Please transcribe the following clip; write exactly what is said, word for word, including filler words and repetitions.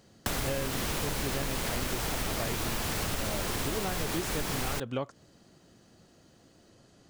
Ähm, und wir werden jetzt einiges abarbeiten. Äh, so lange bis der finale Block